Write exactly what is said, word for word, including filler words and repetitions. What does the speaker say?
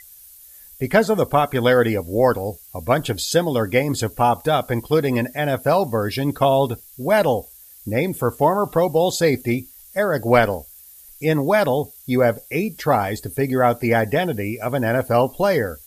Because of the popularity of Wordle, a bunch of similar games have popped up, including an N F L version called Weddle, named for former Pro Bowl safety Eric Weddle. In Weddle, you have eight tries to figure out the identity of an N F L player.